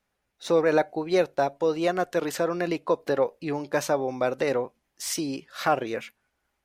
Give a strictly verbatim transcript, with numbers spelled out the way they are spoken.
Sobre la cubierta podían aterrizar un helicóptero y un cazabombardero Sea Harrier.